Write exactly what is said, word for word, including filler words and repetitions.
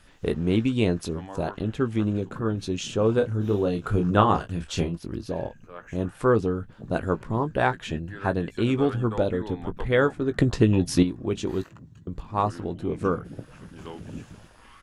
It may be answered that intervening occurrences show that her delay could not have changed the result, and further, that her prompt action had enabled her better to prepare for the contingency which it was impossible to avert.